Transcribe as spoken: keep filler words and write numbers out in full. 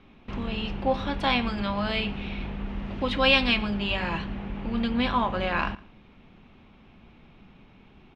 เฮ้ยกูเข้าใจมึงนะเว้ยกูช่วยยังไงมึงดีอะกูนึกไม่ออกเลยอะ